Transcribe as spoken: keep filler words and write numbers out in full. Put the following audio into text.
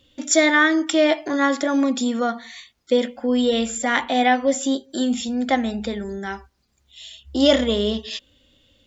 C'era anche un altro motivo per cui essa era così infinitamente lunga. Il re